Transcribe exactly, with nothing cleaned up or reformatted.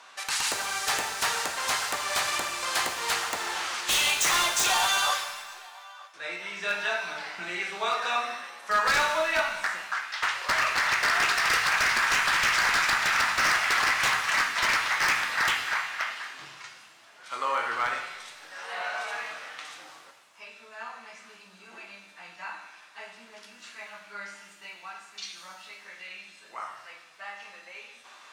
Ladies and gentlemen, please welcome Pharrell Williams. Hello, everybody. Hey, Pharrell, nice meeting you. My name is Aida. I've been a huge fan of yours since day one, since your Rough Shaker days. Wow. Like back in the day.